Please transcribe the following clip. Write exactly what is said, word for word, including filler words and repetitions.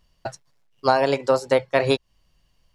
मांगलिक दोष देखकर ही